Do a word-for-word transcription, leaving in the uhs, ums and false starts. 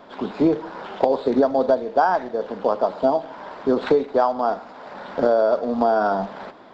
discutir qual seria a modalidade dessa importação. Eu sei que há uma, uh, uma